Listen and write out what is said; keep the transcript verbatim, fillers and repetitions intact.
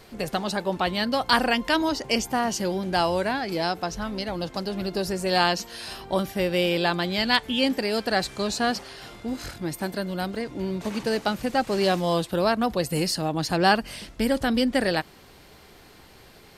Te estamos acompañando. Arrancamos esta segunda hora, ya pasan, mira, unos cuantos minutos desde las once de la mañana y entre otras cosas, uf, me está entrando un hambre, un poquito de panceta podíamos probar, ¿no? Pues de eso vamos a hablar, pero también te relacionamos.